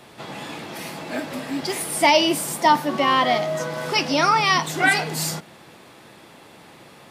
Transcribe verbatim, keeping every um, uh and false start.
Just say stuff about it. Quick, you only have... Trains!